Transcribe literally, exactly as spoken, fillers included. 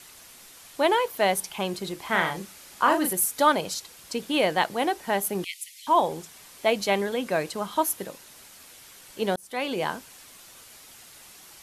When I first came to Japan, I was astonished to hear that when a person gets a cold, they generally go to a hospital. In Australia,